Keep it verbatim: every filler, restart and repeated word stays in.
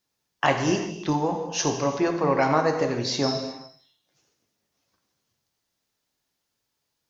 Allí tuvo su propio programa de televisión.